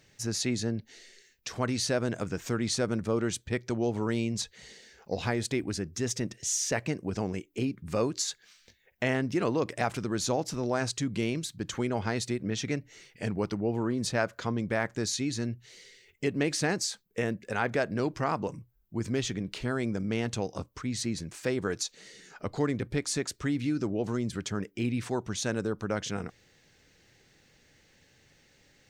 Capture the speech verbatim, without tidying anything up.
this season. twenty-seven of the thirty-seven voters picked the Wolverines. Ohio State was a distant second with only eight votes. And, you know, look, after the results of the last two games between Ohio State and Michigan and what the Wolverines have coming back this season, it makes sense. And, and I've got no problem with Michigan carrying the mantle of preseason favorites. According to Pick Six Preview, the Wolverines return eighty-four percent of their production on